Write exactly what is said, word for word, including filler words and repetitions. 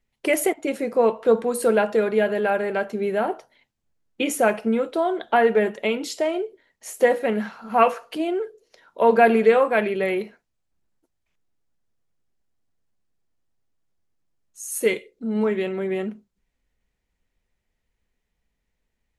¿Qué científico propuso la teoría de la relatividad? ¿Isaac Newton, Albert Einstein, Stephen Hawking o Galileo Galilei? Sí, muy bien, muy bien.